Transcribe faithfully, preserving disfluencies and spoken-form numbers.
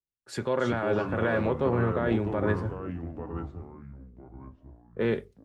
Se corre la, la carrera de motos, bueno, acá hay un par de esas. Eh,